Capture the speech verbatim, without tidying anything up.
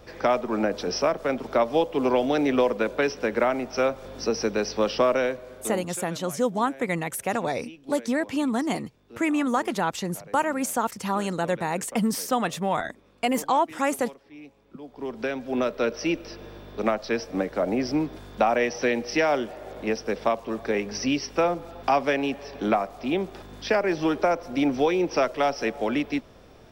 cadrul necesar pentru ca votul românilor de peste graniță să se desfășoare. Setting essentials you'll want for your next getaway, like European linen, premium luggage options, buttery soft Italian leather bags, and so much more. And it's all priced at lucruri de îmbunătățit în acest mecanism, dar esențial este faptul că există, a venit la timp și a rezultat din voința clasei politice.